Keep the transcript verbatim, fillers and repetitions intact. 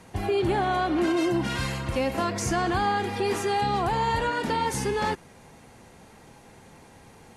Φιλιά μου, και θα ξανάρχιζε ο έρωτας να